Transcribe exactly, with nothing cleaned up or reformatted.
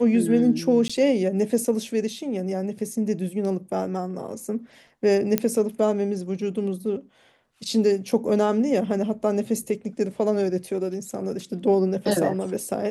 O yüzmenin çoğu Hmm. şey ya nefes alışverişin ya yani nefesini de düzgün alıp vermen lazım. Ve nefes alıp vermemiz vücudumuzu içinde çok önemli ya hani hatta nefes teknikleri falan öğretiyorlar insanlara işte doğru nefes alma Evet. vesaire.